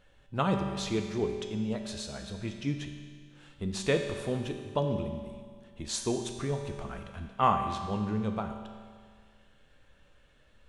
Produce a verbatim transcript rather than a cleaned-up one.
Neither is he adroit in the exercise of his duty. Instead performs it bunglingly, his thoughts preoccupied and eyes wandering about.